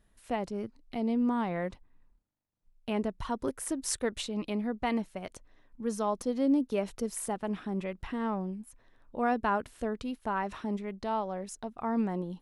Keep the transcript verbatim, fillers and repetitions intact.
feted, and admired, and a public subscription in her benefit resulted in a gift of seven hundred pounds, or about thirty-five hundred dollars of our money.